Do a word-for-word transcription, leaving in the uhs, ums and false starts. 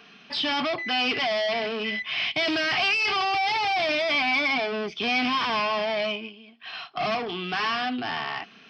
Trouble, baby, and my evil ways can't hide. Oh my, my.